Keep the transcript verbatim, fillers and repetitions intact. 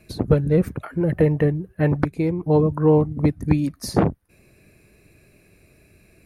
The gardens were left unattended and became overgrown with weeds.